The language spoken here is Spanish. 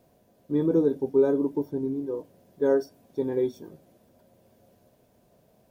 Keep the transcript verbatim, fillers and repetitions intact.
Miembro del popular grupo femenino Girls' Generation.